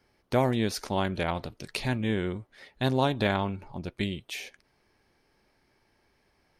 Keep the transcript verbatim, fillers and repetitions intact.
Darius climbed out of the canoe and lied down on the beach.